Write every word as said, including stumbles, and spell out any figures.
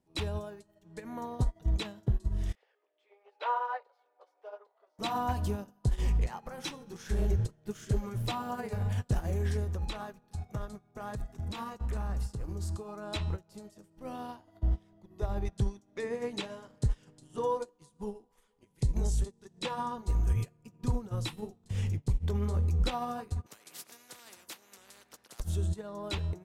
Дело ведь тебе мало дня. Учи не знаешь, по старуха злая. Я прошу в душе, не потуши мой фаер. Дай же добавить, тут нами правит одна край. Все мы скоро обратимся в прах. Куда ведут меня узоры из букв? Не видно света дня мне, но я иду на звук. И будто мной играет, все сделали.